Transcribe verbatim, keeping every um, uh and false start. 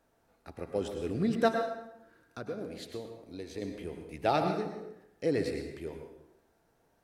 A proposito dell'umiltà, abbiamo visto l'esempio di Davide e l'esempio